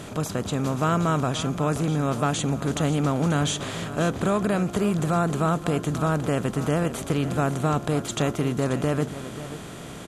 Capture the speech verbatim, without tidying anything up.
Posvećujemo vama, vašim pozivima, vašim uključenjima u naš program tri dva dva pet dva devet devet, tri dva dva pet četiri devet devet.